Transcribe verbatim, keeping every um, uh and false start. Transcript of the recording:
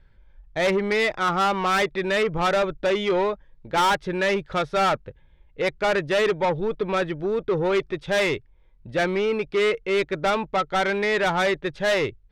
एहिमे अहाँ माटि नहि भरब तैओ गाछ नहि खसत, एकर जड़ि बहुत मजबूत होइत छै, जमीनके एकदम पकड़ने रहैत छै।